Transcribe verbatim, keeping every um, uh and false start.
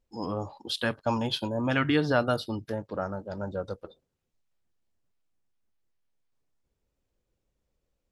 उस टाइप का हम नहीं सुने, मेलोडियस ज्यादा सुनते हैं, पुराना गाना ज्यादा पसंद।